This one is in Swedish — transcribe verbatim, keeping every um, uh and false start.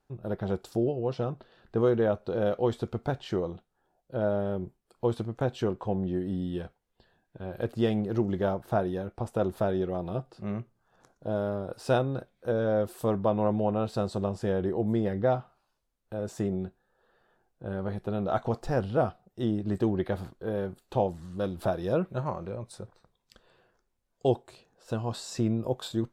eller kanske två år sedan. Det var ju det att eh, Oyster Perpetual eh, Oyster Perpetual kom ju i eh, ett gäng roliga färger, pastellfärger och annat. Mm. Eh, sen eh, för bara några månader sedan så lanserade Omega eh, sin eh, vad heter den där? Aquaterra i lite olika eh, tavelfärger. Jaha, det har jag inte sett. Och sen har Sin också gjort